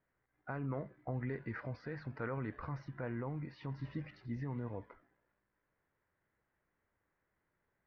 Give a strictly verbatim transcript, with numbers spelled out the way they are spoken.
Allemand, anglais et français sont alors les principales langues scientifiques utilisées en Europe.